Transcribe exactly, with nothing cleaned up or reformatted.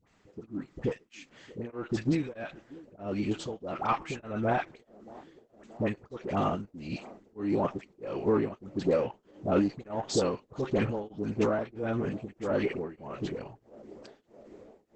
to re-pitch. In order to do that, uh, you just hold that option on the Mac and click on the where you want them to go. Where you want them to go. Uh, you can also click and hold and drag them, and you can drag it where you want it to go.